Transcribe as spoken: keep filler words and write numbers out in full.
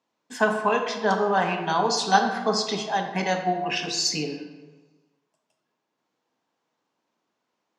verfolgte darüber hinaus langfristig ein pädagogisches Ziel.